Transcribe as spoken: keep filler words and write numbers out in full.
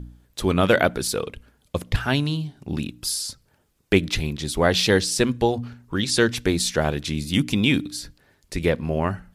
to another episode of Tiny Leaps, Big Changes, where I share simple, research-based strategies you can use to get more